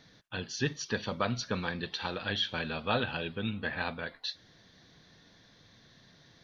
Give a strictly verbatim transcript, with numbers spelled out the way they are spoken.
Als Sitz der Verbandsgemeinde Thaleischweiler-Wallhalben beherbergt